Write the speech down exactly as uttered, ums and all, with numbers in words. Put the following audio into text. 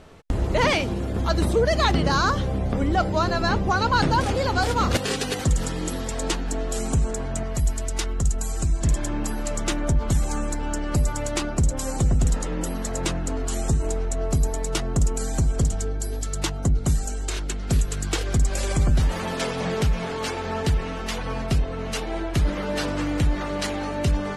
டேய் அது சுடுகாடுடா. உள்ள போனவன் பணமா தான் வெளியில வருவான்.